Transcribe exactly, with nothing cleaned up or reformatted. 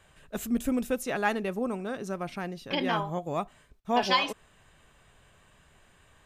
Äh, mit fünfundvierzig allein in der Wohnung, ne? Ist er wahrscheinlich äh, genau. ja, Horror. Horror. Wahrscheinlich